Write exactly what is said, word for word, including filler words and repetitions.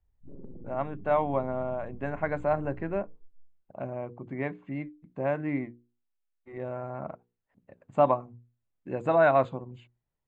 العمل بتاعه انا اداني حاجة سهلة كده. آه كنت جايب فيه بتهيألي يا سبعة، يا سبعة يا عشرة، مش